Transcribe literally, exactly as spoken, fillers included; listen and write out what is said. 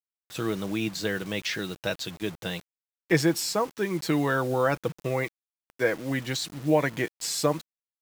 through in the weeds there to make sure that that's a good thing. Is it something to where we're at the point that we just want to get some